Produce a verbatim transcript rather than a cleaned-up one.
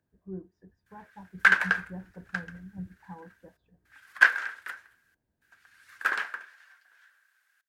groups expressed opposition to Jeff's appointment and to Powell's gesture.